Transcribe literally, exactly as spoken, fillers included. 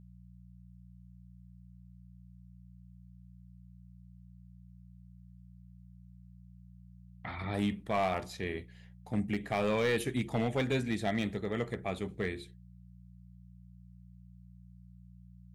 Ay, parce, complicado eso. ¿Y cómo fue el deslizamiento? ¿Qué fue lo que pasó, pues?